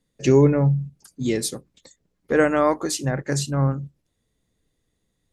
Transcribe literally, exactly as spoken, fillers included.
ayuno y eso. Pero no, cocinar casi no,